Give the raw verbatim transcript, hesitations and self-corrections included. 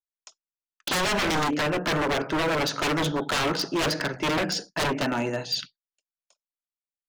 Queda delimitada per l'obertura de les cordes vocals i els cartílags aritenoides.